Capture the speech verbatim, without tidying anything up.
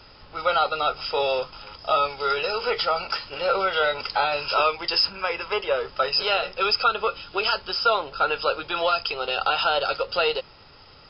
We went out the night before, um, we were a little bit drunk, a little bit drunk, and um, we just made a video, basically. Yeah, it was kind of, we had the song, kind of like, we'd been working on it, I heard, I got played it.